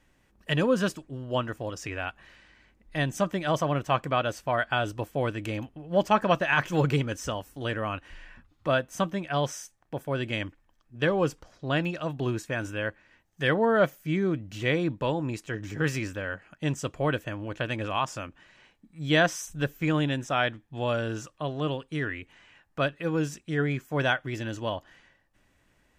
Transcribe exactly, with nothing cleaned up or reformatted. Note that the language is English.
And it was just wonderful to see that. And something else I want to talk about as far as before the game. We'll talk about the actual game itself later on. But something else before the game. There was plenty of Blues fans there. There were a few Jay Bouwmeester jerseys there in support of him, which I think is awesome. Yes, the feeling inside was a little eerie, but it was eerie for that reason as well.